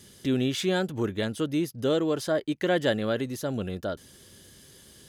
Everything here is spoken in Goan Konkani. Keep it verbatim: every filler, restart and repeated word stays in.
ट्युनिशियांत भुरग्यांचो दीस दर वर्सा इकरा जानेवारी दिसा मनयतात.